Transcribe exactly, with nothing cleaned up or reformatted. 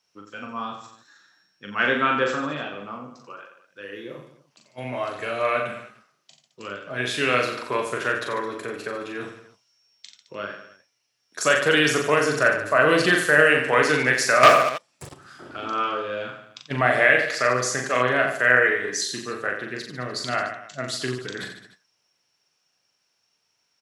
with Venomoth. It might have gone differently. I don't know, but there you go. Oh my god. What? I just realized with Qwilfish, I totally could have killed you. What? Because I could have used the poison type. If I always get fairy and poison mixed up. Oh, yeah. In my head, because I always think, oh yeah, fairy is super effective. No, it's not. I'm stupid.